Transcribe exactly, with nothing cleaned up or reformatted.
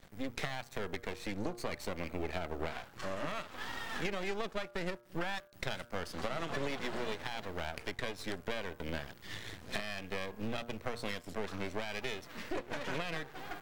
you cast her because she looks like someone who would have a rat. Uh-huh. You know, you look like the hip rat kind of person, but I don't believe you really have a rat because you're better than that. And uh, nothing personally against the person whose rat it is. Leonard,